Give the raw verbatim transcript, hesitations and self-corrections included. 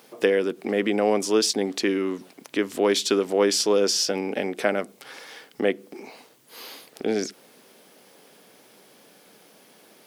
there that maybe no one's listening to, give voice to the voiceless, and, and kind of make